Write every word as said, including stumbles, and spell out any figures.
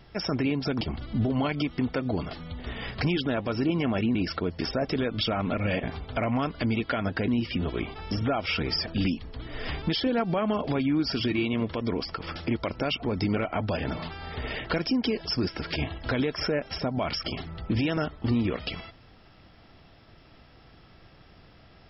С Андреем Загорским. «Бумаги Пентагона». Книжное обозрение марийского писателя Джан Ре. Роман американо-корейной Ефимовой. «Сдавшаяся Ли». Мишель Обама воюет с ожирением у подростков. Репортаж Владимира Абаринова. Картинки с выставки. Коллекция Сабарски. Вена в Нью-Йорке.